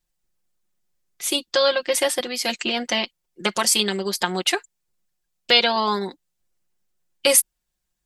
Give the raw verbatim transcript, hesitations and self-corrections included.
Sí, todo lo que sea servicio al cliente de por sí no me gusta mucho, pero es